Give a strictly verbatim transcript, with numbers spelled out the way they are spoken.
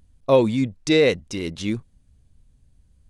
Oh, you did, did you?